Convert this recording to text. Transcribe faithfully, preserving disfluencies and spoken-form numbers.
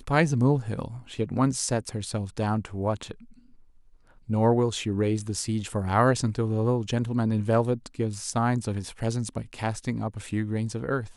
Despises the molehill, she at once sets herself down to watch it. Nor will she raise the siege for hours until the little gentleman in velvet gives signs of his presence by casting up a few grains of earth.